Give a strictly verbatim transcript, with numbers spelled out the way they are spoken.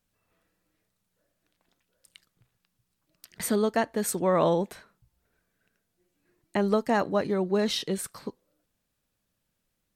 So look at this world and look at what your wish is cl-